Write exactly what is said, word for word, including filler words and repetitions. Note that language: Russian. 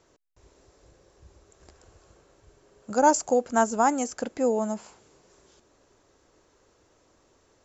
гороскоп название скорпионов